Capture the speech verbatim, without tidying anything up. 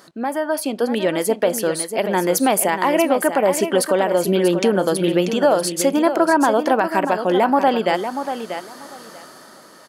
más de doscientos millones de pesos. Hernández Mesa agregó que para el ciclo escolar dos mil veintiuno dos mil veintidós se tiene programado trabajar bajo la modalidad